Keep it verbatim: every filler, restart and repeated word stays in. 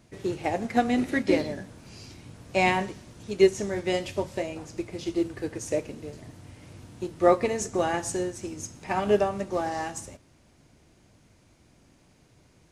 He hadn't come in for dinner, and he did some revengeful things because you didn't cook a second dinner. He'd broken his glasses, he's pounded on the glass.